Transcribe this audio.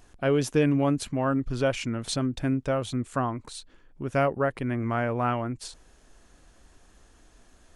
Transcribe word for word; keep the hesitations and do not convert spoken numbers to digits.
I was then once more in possession of some ten thousand francs, without reckoning my allowance.